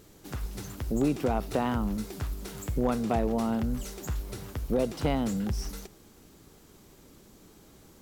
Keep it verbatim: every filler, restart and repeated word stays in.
We drop down, one by one, red tens.